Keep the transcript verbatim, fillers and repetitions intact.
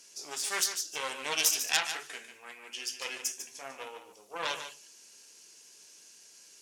It was first uh, noticed in African languages, but it's been found all over the world.